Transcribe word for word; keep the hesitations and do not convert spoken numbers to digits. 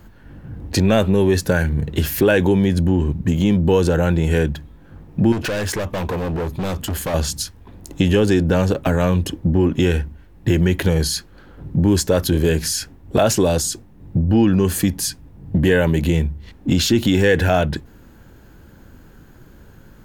The gnat no waste time. E fly go meet bull, begin buzz around him head. Bull try slap am comot, but gnat too fast. E just dey dance around bull ear, dey make noise. Bull start to vex. Last last, bull no fit bear am again. E shake him head hard.